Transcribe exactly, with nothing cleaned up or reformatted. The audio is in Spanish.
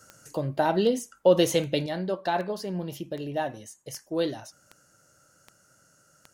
contables o desempeñando cargos en municipalidades, escuelas